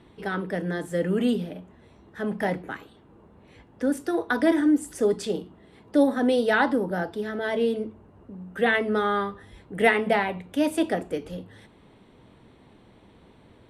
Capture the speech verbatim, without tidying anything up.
काम करना ज़रूरी है हम कर पाए। दोस्तों, अगर हम सोचें तो हमें याद होगा कि हमारे ग्रैंड माँ, ग्रैंड डैड कैसे करते थे।